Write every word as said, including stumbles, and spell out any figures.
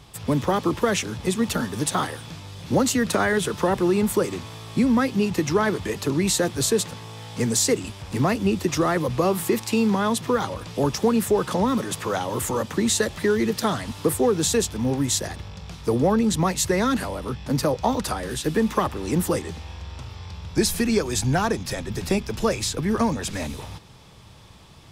when proper pressure is returned to the tire. Once your tires are properly inflated, you might need to drive a bit to reset the system. In the city, you might need to drive above fifteen miles per hour or twenty-four kilometers per hour for a preset period of time before the system will reset. The warnings might stay on, however, until all tires have been properly inflated. This video is not intended to take the place of your owner's manual.